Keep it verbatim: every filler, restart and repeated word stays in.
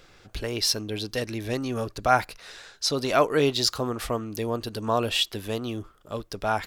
place, and there's a deadly venue out the back. So the outrage is coming from they want to demolish the venue out the back.